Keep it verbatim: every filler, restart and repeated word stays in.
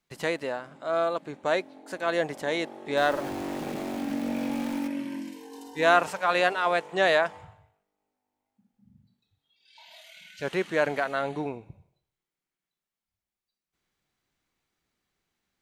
dijahit ya, uh, lebih baik sekalian dijahit biar biar sekalian awetnya ya. Jadi biar nggak nanggung.